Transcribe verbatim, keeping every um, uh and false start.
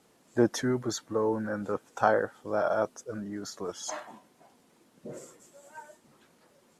The tube was blown and the tire flat and useless.